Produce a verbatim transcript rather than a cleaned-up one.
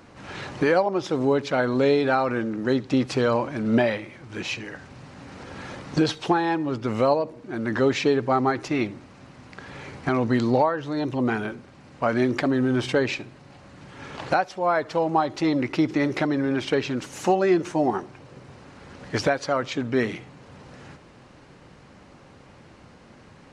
the elements of which I laid out in great detail in May of this year. This plan was developed and negotiated by my team, and will be largely implemented by the incoming administration. That's why I told my team to keep the incoming administration fully informed, because that's how it should be.